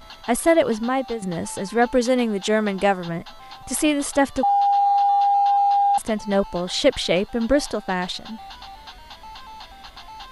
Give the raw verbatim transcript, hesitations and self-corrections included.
I said it was my business, as representing the German government, to see the stuff to Constantinople shipshape in Bristol fashion.